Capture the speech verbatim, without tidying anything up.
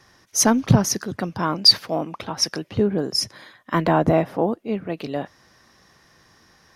Some classical compounds form classical plurals and are therefore irregular.